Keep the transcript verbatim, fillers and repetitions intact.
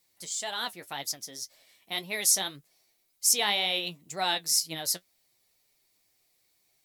to shut off your five senses. And here's some C I A drugs, you know, some